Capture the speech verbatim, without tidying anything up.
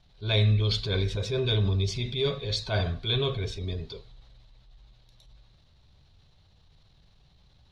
La industrialización del municipio está en pleno crecimiento.